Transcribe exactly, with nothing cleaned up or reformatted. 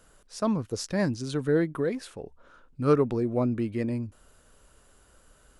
Some of the stanzas are very graceful, notably one beginning,